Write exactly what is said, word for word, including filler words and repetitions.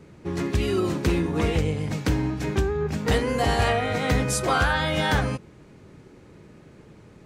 You'll be wed, and that's why